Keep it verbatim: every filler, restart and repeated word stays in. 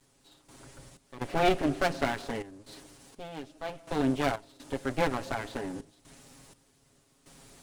But if we confess our sins, he is faithful and just to forgive us our sins